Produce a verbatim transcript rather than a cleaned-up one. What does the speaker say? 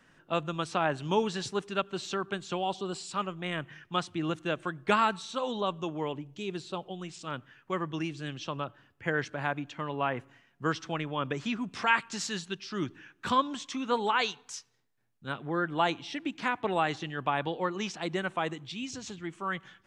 of the Messiah. As Moses lifted up the serpent, so also the Son of Man must be lifted up. For God so loved the world, he gave his only Son. Whoever believes in him shall not perish but have eternal life. Verse twenty-one, but he who practices the truth comes to the light. That word light should be capitalized in your Bible, or at least identify that Jesus is referring